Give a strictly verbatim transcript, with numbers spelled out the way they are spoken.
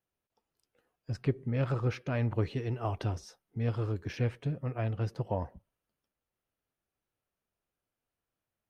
Es gibt mehrere Steinbrüche in Artas, mehrere Geschäfte und ein Restaurant.